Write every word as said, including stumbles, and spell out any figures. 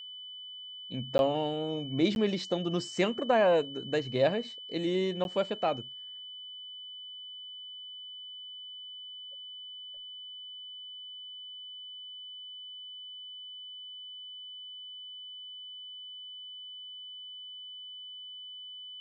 Então, mesmo ele estando no centro da- das guerras, ele não foi afetado.